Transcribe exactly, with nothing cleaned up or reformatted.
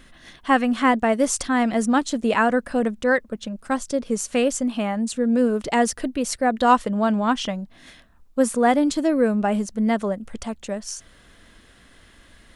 Having had by this time as much of the outer coat of dirt which encrusted his face and hands removed as could be scrubbed off in one washing, was led into the room by his benevolent protectress.